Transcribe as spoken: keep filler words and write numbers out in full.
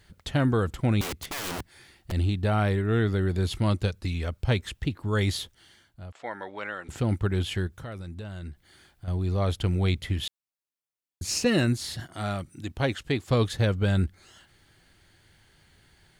September of twenty eighteen, and he died earlier this month at the uh, Pikes Peak race. Uh, former winner and film producer Carlin Dunn. Uh, we lost him way too soon. Since, uh, the Pikes Peak folks have been